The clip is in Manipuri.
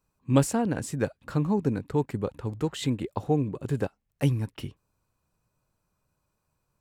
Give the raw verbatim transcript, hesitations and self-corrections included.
ꯃꯁꯥꯟꯅ ꯑꯁꯤꯗ ꯈꯪꯍꯧꯗꯅ ꯊꯣꯛꯈꯤꯕ ꯊꯧꯗꯣꯛꯁꯤꯡꯒꯤ ꯑꯍꯣꯡꯕ ꯑꯗꯨꯗ ꯑꯩ ꯉꯛꯈꯤ ꯫